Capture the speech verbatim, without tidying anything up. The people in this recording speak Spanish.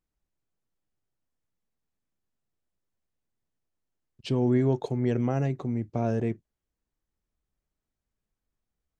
Yo vivo con mi hermana y con mi padre.